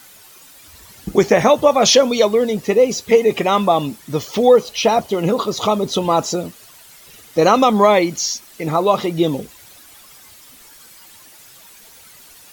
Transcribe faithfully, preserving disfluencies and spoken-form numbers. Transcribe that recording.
With the help of Hashem, we are learning today's Perek Rambam, the fourth chapter in Hilchos Chametz U'Matzah. The Rambam writes in Halacha Gimel,